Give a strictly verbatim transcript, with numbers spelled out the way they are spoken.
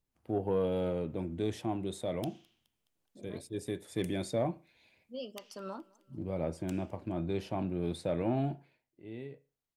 pour euh, donc deux chambres de salon. C'est Ouais. c'est- c'est- c'est bien ça? Oui, exactement. Voilà, c'est un appartement à deux chambres de salon et